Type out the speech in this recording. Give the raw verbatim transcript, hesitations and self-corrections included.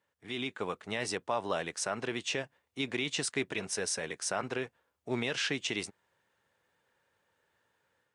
великого князя Павла Александровича и греческой принцессы Александры, умершей через